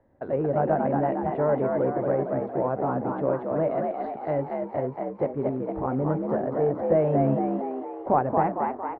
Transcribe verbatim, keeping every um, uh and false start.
And I don't mean that majority of leave the reasons why Barnaby Joyce left as, as Deputy Prime Minister. There's been quite a backlash